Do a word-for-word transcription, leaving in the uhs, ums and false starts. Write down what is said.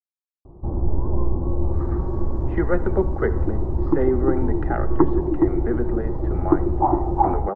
She read the book quickly, savoring the characters that came vividly to mind from the